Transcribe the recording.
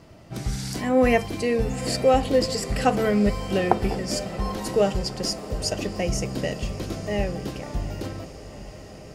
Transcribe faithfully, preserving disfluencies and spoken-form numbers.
And all we have to do for Squirtle is just cover him with blue, because Squirtle's just such a basic bitch. There we go.